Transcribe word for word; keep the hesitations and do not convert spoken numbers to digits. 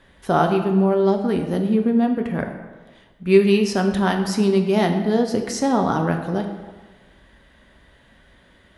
thought even more lovely than he remembered her. Beauty, sometimes seen again, does excel our recollection.